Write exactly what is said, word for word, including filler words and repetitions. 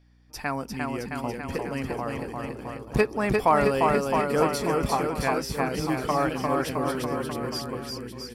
Talent, talent, talent, Pit Lane Parlay. Pit Lane Parlay is the go-to podcast for IndyCar and motorsports.